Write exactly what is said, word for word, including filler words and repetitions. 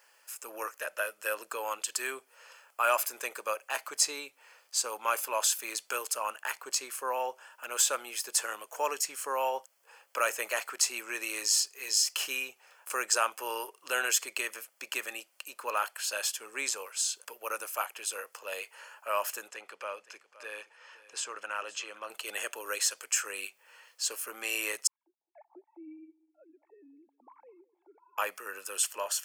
the work that, that they'll go on to do. I often think about equity. So my philosophy is built on equity for all. I know some use the term equality for all, but I think equity really is is key. For example, learners could give be given e- equal access to a resource, but what other factors are at play? I often think about the, the, the sort of analogy, a monkey and a hippo race up a tree. So for me, it's a hybrid of those philosophies.